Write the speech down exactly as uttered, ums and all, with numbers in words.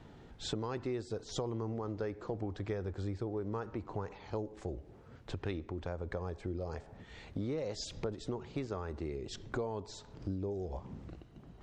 Some ideas that Solomon one day cobbled together because he thought well, it might be quite helpful to people to have a guide through life. Yes, but it's not his idea, it's God's law.